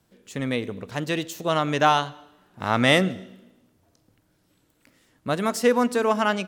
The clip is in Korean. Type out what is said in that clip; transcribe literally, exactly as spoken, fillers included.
주님의 이름으로 간절히 축원합니다. 아멘. 마지막 세 번째로 하나님께